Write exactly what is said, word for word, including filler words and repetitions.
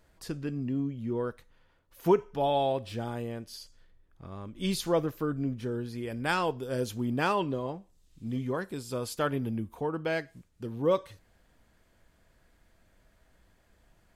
to the New York Football Giants, um, East Rutherford, New Jersey. And now, as we now know, New York is uh, starting a new quarterback, the Rook.